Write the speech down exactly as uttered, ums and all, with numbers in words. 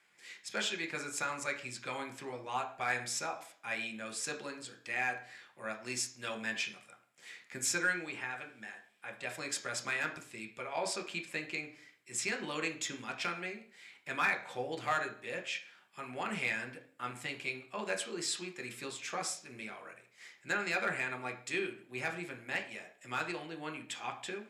Especially because it sounds like he's going through a lot by himself, that is no siblings or dad, or at least no mention of them. Considering we haven't met, I've definitely expressed my empathy, but also keep thinking, is he unloading too much on me? Am I a cold-hearted bitch? On one hand, I'm thinking, oh, that's really sweet that he feels trust in me already. And then on the other hand, I'm like, dude, we haven't even met yet. Am I the only one you talk to?